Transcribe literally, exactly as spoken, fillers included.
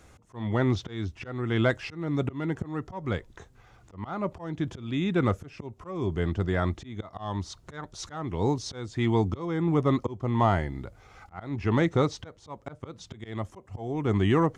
from Wednesday's general election in the Dominican Republic. The man appointed to lead an official probe into the Antigua arms sc- scandal says he will go in with an open mind. And Jamaica steps up efforts to gain a foothold in the European